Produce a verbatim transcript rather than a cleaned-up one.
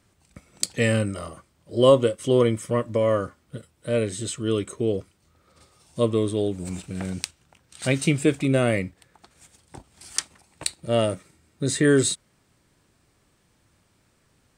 And uh, love that floating front bar. That is just really cool. Love those old ones, man. nineteen fifty-nine. Uh, this here's